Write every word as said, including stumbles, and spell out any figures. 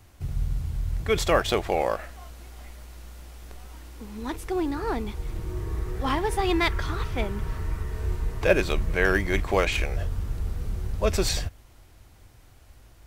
Good start so far. What's going on? Why was I in that coffin? That is a very good question. Let's us...